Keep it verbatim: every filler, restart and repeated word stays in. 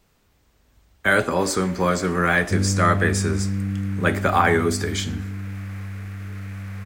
Earth also employs a variety of star bases, like the Io station.